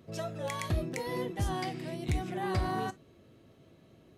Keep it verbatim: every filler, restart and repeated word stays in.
trong lại bên đời